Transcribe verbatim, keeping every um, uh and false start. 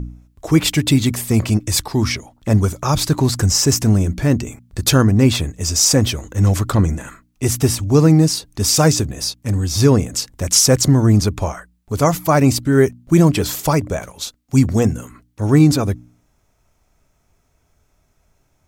Quick strategic thinking is crucial, and with obstacles consistently impending, determination is essential in overcoming them. It's this willingness, decisiveness, and resilience that sets Marines apart. With our fighting spirit, we don't just fight battles, we win them. Marines are the